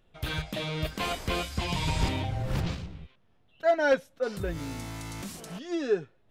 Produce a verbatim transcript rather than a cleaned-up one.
ጤና ይስጥልኝ ይህ